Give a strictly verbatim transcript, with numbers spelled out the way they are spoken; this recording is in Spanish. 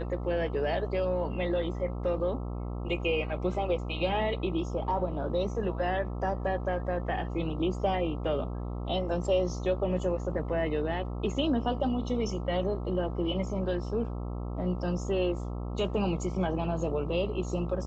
te puedo ayudar. Yo me lo hice todo, de que me puse a investigar y dije, ah, bueno, de ese lugar, ta, ta, ta, ta, ta, así mi lista y todo. Entonces yo con mucho gusto te puedo ayudar. Y sí, me falta mucho visitar lo que viene siendo el sur. Entonces yo tengo muchísimas ganas de volver y cien por ciento